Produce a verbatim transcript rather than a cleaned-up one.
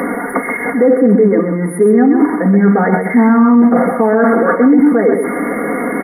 They can be a museum, a nearby town, a park, or any place